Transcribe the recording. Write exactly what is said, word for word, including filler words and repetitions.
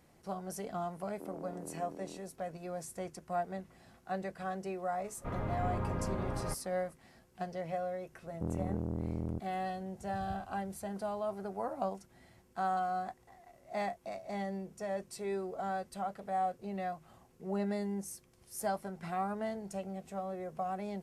Diplomacy envoy for women's health issues by the U S State Department under Condi Rice, and now I continue to serve under Hillary Clinton. And uh, I'm sent all over the world uh, and uh, to uh, talk about, you know, women's self-empowerment and taking control of your body and